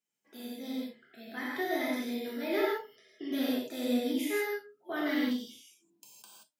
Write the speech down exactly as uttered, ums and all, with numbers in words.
Desde reparto de la telenovela de Televisa Juana Iris.